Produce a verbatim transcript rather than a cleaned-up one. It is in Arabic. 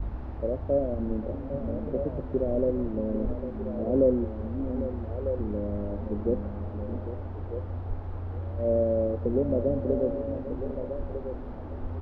صراحة يعني بشوف كتير على ال على ال على ال بالذات آه، كلهم مجال